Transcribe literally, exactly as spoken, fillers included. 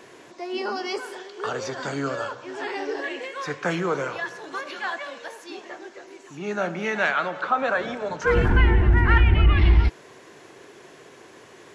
絶対硫黄です。あれ絶対硫黄だ。絶対硫黄だよ。見えない見えない。あのカメラいいものつける。